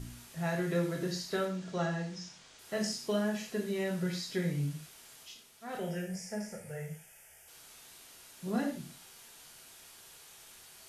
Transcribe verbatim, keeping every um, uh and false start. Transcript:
pattered over the stone flags, and splashed in the amber stream. She prattled incessantly. What?